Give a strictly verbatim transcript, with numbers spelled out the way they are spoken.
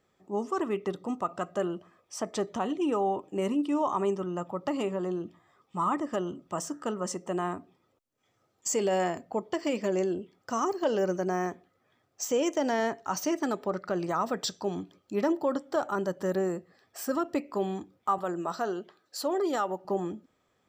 ஒவ்வொரு வீட்டிற்கும் பக்கத்தில் சற்று தள்ளியோ நெருங்கியோ அமைந்துள்ள கொட்டகைகளில் மாடுகள் பசுக்கள் வசித்தன. சில கொட்டகைகளில் கார்கள் இருந்தன. சேதன அசேதன பொருட்கள் யாவற்றுக்கும் இடம் கொடுத்த அந்த தெரு சிவப்பிக்கும் அவள் மகள் சோனையாவுக்கும்